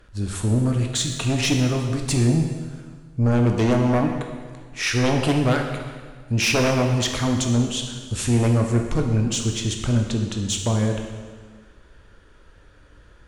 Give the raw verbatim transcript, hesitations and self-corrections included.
The former executioner of Bethune, murmured the young monk, shrinking back and showing on his countenance the feeling of repugnance which his penitent inspired.